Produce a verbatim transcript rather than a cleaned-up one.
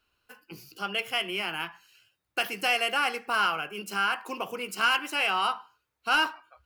ทำได้แค่นี้อะนะตัดสินใจอะไรได้หรือเปล่าล่ะอินชาร์จคุณบอกคุณอินชาร์จไม่ใช่เหรอฮะ